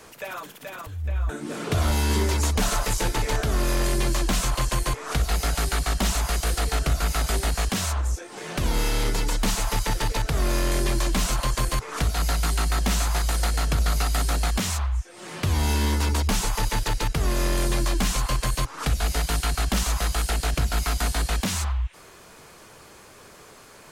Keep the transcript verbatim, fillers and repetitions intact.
Down, down, down, and the love starts again.